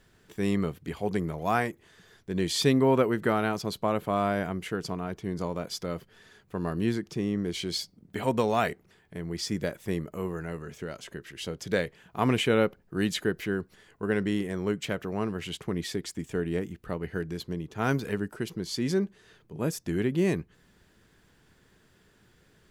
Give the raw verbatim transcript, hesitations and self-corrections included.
theme of Beholding the Light, the new single that we've got out. It's on Spotify. I'm sure it's on iTunes, all that stuff from our music team. It's just Behold the Light. And we see that theme over and over throughout Scripture. So today, I'm going to shut up, read Scripture. We're going to be in Luke chapter one, verses twenty-six through thirty-eight. You've probably heard this many times every Christmas season, but let's do it again.